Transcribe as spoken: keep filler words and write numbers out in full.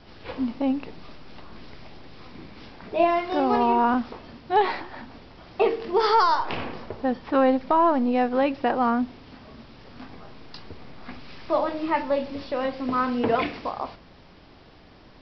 You think? Aww. It flopped. That's the way to fall when you have legs that long. But when you have legs as short as a mom, you don't fall.